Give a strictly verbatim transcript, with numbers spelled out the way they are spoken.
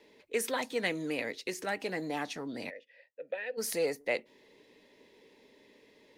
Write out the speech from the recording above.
It's like in a marriage. It's like in a natural marriage. The Bible says that